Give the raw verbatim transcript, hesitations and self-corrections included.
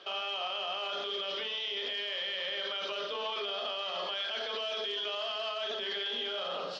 नबी है मैं बतौला मैं अकबर दी लाश ते गईया